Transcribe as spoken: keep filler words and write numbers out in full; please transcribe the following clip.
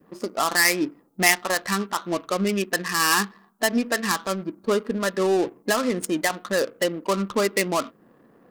รู้สึกอะไรแม้กระทั่งปักหมดก็ไม่มีปัญหาแต่มีปัญหาตอนหยิบถ้วยขึ้นมาดูแล้วเห็นสีดำเคลอะเต็มก้นถ้วยไปหมด